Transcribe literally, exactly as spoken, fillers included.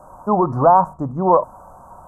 You were drafted. You were